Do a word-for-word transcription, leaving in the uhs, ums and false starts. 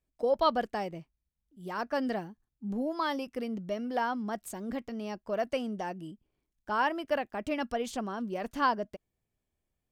ಕೋಪ ಬರ್ತಾ ಇದೆ ಯಾಕಂದ್ರ ಭೂಮಾಲೀಕರಿಂದ್ ಬೆಂಬ್ಲ ಮತ್ ಸಂಘಟನೆಯ ಕೊರತೆಯಿಂದಾಗಿ ಕಾರ್ಮಿಕರ ಕಠಿಣ ಪರಿಶ್ರಮ ವ್ಯರ್ಥ ಆಗತ್ತೆ.